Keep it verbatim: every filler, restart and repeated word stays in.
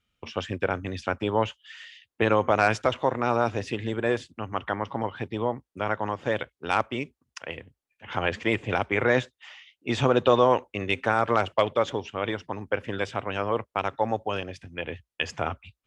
cursos interadministrativos, pero para estas jornadas de S I S libres nos marcamos como objetivo dar a conocer la A P I, eh, JavaScript y la A P I REST, y sobre todo indicar las pautas a usuarios con un perfil desarrollador para cómo pueden extender esta A P I.